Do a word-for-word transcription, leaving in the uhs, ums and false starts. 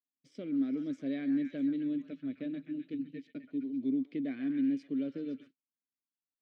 توصّل المعلومة سريعة إن أنت من وأنت في مكانك ممكن تفتح جرو جروب كده عام الناس كلّها تقدر